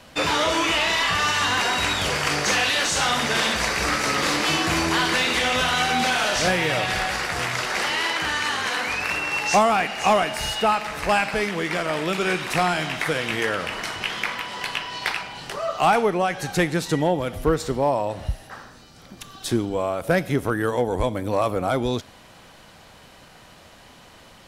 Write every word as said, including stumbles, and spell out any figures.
There you go. All right, all right, stop clapping. We got a limited time thing here. I would like to take just a moment, first of all, to uh, thank you for your overwhelming love, and I will